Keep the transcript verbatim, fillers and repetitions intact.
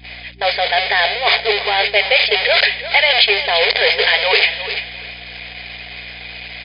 sáu sáu tám tám hoặc thông qua fanpage chính thức ép em chín sáu Thời sự Hà Nội.